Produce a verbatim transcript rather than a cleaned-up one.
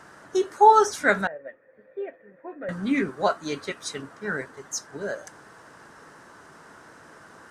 He paused for a moment to see if the woman knew what the Egyptian pyramids were.